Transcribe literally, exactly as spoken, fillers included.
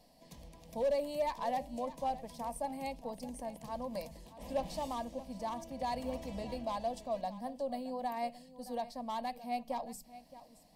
हो रही है अलर्ट मोड पर प्रशासन है। कोचिंग संस्थानों में सुरक्षा मानकों की जांच की जा रही है कि बिल्डिंग बालौज का उल्लंघन तो नहीं हो रहा है। तो सुरक्षा मानक है क्या उस